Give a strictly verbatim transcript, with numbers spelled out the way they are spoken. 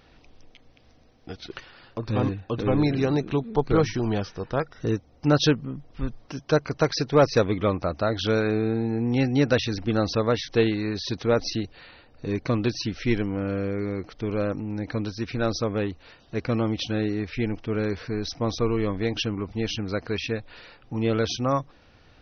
Znaczy, o dwa, o dwa miliony klub poprosił miasto, tak? Znaczy, tak, tak sytuacja wygląda, tak, że nie, nie da się zbilansować w tej sytuacji kondycji firm, które, kondycji finansowej, ekonomicznej firm, których sponsorują w większym lub mniejszym zakresie Unię Leszno,